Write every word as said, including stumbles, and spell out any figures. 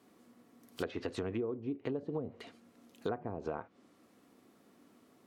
La citazione di oggi è la seguente: la casa